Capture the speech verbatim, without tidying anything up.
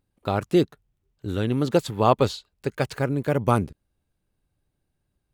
کارتِک! لٲنہ منٛز گژھ واپس تہٕ کتھہٕ کرنہِ کر بنٛد۔